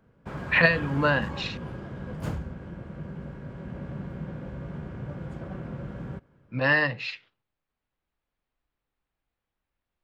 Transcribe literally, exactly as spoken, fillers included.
حلو ماشي. ماشي.